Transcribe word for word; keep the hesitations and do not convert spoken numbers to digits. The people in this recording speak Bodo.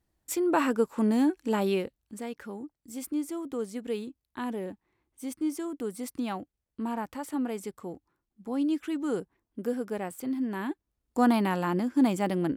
बांसिन बाहागोखौनो लायो, जायखौ जिस्निजौ द'जिब्रै आरो जिस्निजौ द'जिस्निआव माराठा साम्रायजोखौ बयनिख्रुइबो गोहोगोरासिन होनना गनायना लानो होनाय जादोंमोन।